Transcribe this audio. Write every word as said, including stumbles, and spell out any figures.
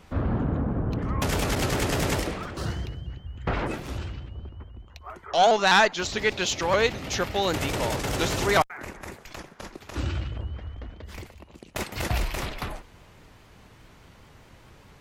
All that just to get destroyed, triple and default. There's three on.